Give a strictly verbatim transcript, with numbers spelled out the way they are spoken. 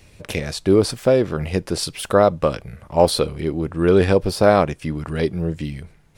Podcast, do us a favor and hit the subscribe button. Also, it would really help us out if you would rate and review.